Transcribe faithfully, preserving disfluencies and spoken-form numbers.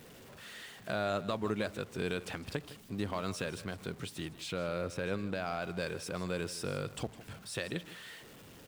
Da bør du lete etter Temptec. De har en serie som heter Prestige-serien. Det er deres, en av deres toppserier.